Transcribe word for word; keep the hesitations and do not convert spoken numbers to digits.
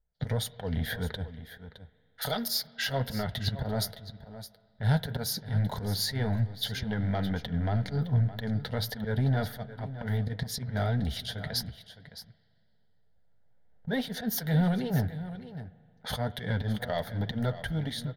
Rospoli führte. Franz schaute nach diesem Palast. Er hatte das im Kolosseum zwischen dem Mann mit dem Mantel und dem Trastevere verabredete Signal nicht vergessen. »Welche Fenster gehören Ihnen?« fragte er den Grafen mit dem natürlichsten